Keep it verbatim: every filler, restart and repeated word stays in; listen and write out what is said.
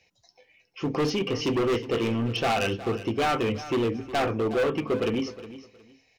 Fu così che si dovette rinunciare al porticato in stile tardo-gotico previsto